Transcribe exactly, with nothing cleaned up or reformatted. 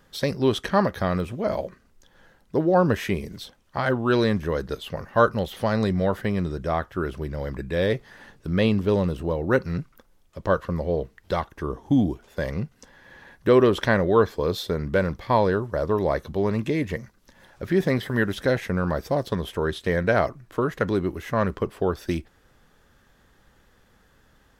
Saint Louis Comic-Con as well. The War Machines. I really enjoyed this one. Hartnell's finally morphing into the Doctor as we know him today. The main villain is well written, apart from the whole Doctor Who thing. Dodo's kind of worthless, and Ben and Polly are rather likable and engaging. A few things from your discussion or my thoughts on the story stand out. First, I believe it was Sean who put forth the